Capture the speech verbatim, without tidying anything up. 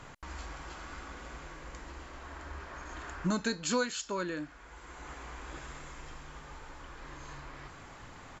Ну ты Джой, что ли?